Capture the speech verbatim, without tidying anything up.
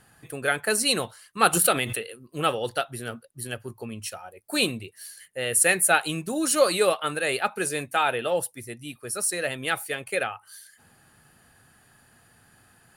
un gran casino, ma giustamente una volta bisogna, bisogna pur cominciare. Quindi, eh, senza indugio, io andrei a presentare l'ospite di questa sera che mi affiancherà